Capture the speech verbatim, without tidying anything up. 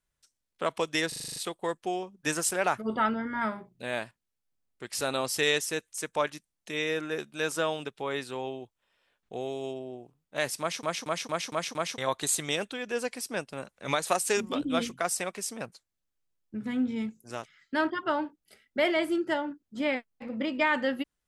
para poder o seu corpo desacelerar. Voltar ao normal. É, porque senão você, você, você pode ter le- lesão depois, ou, ou é, se machuca, machuca, machuca, machuca, machuca, machuca. É o aquecimento e o desaquecimento, né? É mais fácil você ma- Entendi, machucar sem o aquecimento. entendi. Exato. Não, tá bom. Beleza, então. Diego, obrigada, viu?